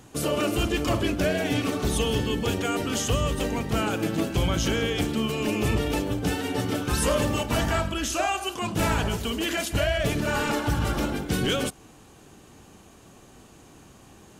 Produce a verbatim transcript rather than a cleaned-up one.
Sou azul de corpo inteiro, sou do boi caprichoso, ao contrário do toma jeito. Sou do boi caprichoso, ao contrário, tu me respeita. Eu